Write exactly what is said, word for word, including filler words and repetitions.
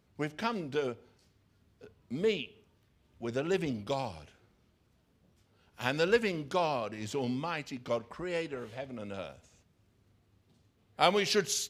We've come to meet with a living God. And the living God is Almighty God, creator of heaven and earth. And we should